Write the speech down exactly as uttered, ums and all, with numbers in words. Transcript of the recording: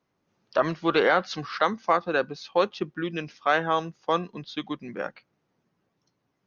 Damit wurde er zum Stammvater der bis heute blühenden Freiherren von und zu Guttenberg.